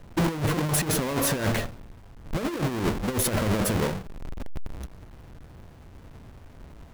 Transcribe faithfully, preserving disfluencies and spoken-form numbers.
informazio zabaltzeak balio du gauzak aldatzeko.